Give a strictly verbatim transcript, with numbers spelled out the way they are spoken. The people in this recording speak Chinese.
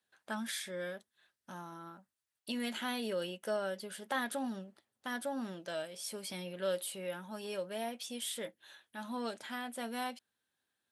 当时，呃，因为它有一个就是大众大众的休闲娱乐区，然后也有 V I P 室，然后它在 V I P